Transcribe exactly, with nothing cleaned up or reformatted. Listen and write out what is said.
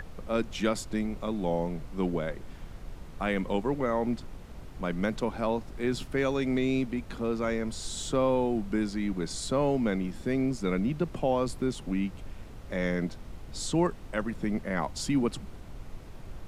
adjusting along the way. I am overwhelmed. My mental health is failing me because I am so busy with so many things that I need to pause this week and sort everything out. See what's